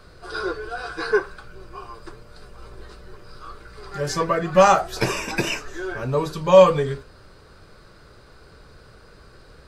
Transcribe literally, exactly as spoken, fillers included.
That's somebody pops. I know it's the bald nigga.